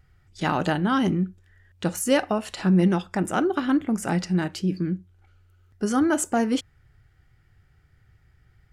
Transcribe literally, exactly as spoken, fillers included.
Ja oder nein? Doch sehr oft haben wir noch ganz andere Handlungsalternativen. Besonders bei wichtigen